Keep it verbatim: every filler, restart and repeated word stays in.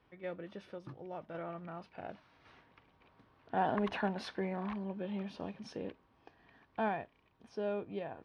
There we go, but it just feels a lot better on a mouse pad. Alright, let me turn the screen on a little bit here so I can see it. Alright, so yeah,